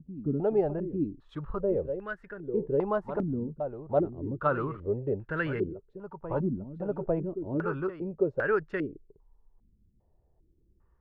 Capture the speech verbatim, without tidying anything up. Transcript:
ఇక్కడున్న మీ అందరికీ శుభోదయం. త్రైమాసికంలో ఈ త్రైమాసికంలో మన అమ్మకాలు రెండెంతలయ్యాయి. లక్షలకు పది లక్షలకు పైగా ఆర్డర్లు ఇంకోసారి వచ్చాయి.